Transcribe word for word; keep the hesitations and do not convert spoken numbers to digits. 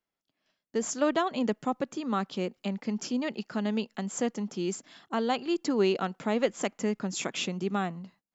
The slowdown in the property market and continued economic uncertainties are likely to weigh on private sector construction demand.